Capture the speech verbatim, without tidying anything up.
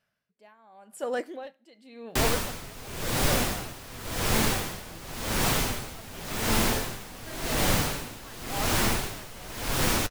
down. So like, what did you? What was